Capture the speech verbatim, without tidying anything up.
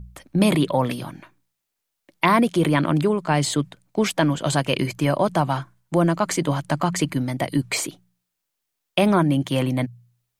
Meriolion. Äänikirjan on julkaissut kustannusosakeyhtiö Otava vuonna kaksituhattakaksikymmentäyksi. Englanninkielinen